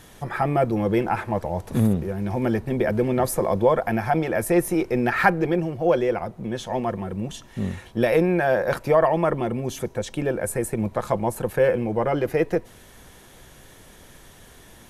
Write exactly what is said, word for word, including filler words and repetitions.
محمد وما بين احمد عاطف. مم. يعني هما الاثنين بيقدموا نفس الادوار. انا همي الاساسي ان حد منهم هو اللي يلعب مش عمر مرموش. مم. لان اختيار عمر مرموش في التشكيل الاساسي منتخب مصر في المباراه اللي فاتت